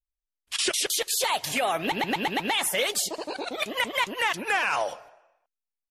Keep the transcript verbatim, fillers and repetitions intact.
Check your me me message now.